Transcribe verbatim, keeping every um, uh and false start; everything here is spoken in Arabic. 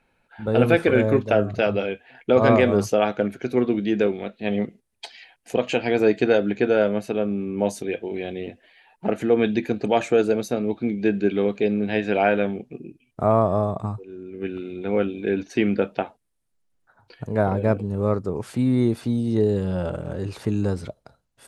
انا بيومي فاكر الكروب فؤاد بتاع اه. البتاع ده، لو كان جامد اه الصراحه، كان فكرته برضه جديده وما يعني ما اتفرجتش على حاجه زي كده قبل كده مثلا مصري، او يعني عارف اللي هو مديك انطباع شويه زي مثلا ووكينج ديد اللي هو كأن نهايه العالم، اه اه اه. وال- واللي هو ال- الثيم ده بتاعه. جا- عجبني برضه. وفي في آه، الفيل الازرق.